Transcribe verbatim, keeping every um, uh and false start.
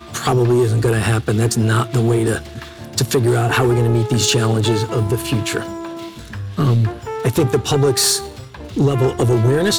probably isn't going to happen. That's not the way to, to figure out how we're going to meet these challenges of the future. Um, I think the public's level of awareness